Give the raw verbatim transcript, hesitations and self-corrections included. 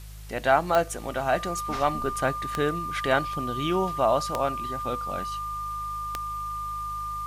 Der damals im Unterhaltungsprogramm gezeigte Film Stern von Rio war außerordentlich erfolgreich.